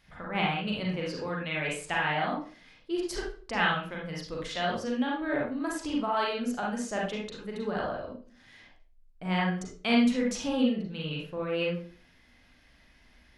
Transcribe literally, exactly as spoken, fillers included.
harangue in his ordinary style, he took down from his bookshelves a number of musty volumes on the subject of the duello, and entertained me for a